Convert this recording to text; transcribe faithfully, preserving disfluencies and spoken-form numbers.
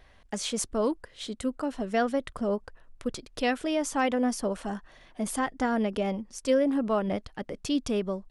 As she spoke, she took off her velvet cloak, put it carefully aside on a sofa, and sat down again, still in her bonnet, at the tea-table.